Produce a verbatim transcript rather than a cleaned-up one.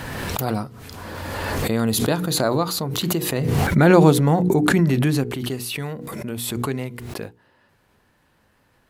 Voilà. Et on espère que ça va avoir son petit effet. Malheureusement, aucune des deux applications ne se connecte